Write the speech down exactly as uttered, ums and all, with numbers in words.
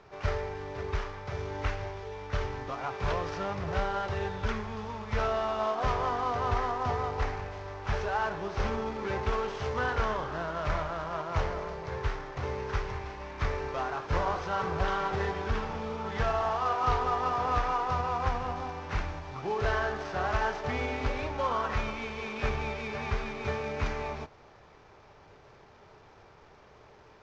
بهازم هللویا در حضور دشمنانم، برافرازم هللویا بلند سر از بیماری.